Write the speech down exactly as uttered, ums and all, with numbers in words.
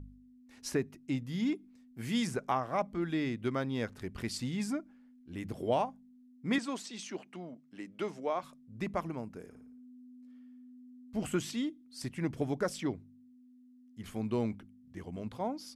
Cet édit vise à rappeler de manière très précise les droits, mais aussi surtout les devoirs des parlementaires. Pour ceux-ci, c'est une provocation. Ils font donc des remontrances